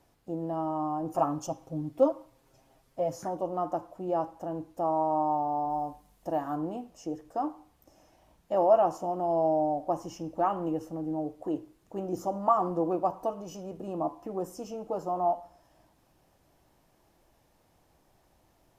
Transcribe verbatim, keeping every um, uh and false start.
in, uh, in Francia appunto, e sono tornata qui a trentatré anni circa, e ora sono quasi cinque anni che sono di nuovo qui, quindi sommando quei quattordici di prima più questi cinque sono